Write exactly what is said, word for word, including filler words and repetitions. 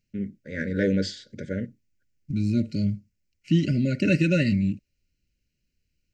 يعني لا يمس، انت فاهم. بالظبط اه. في هما كده كده يعني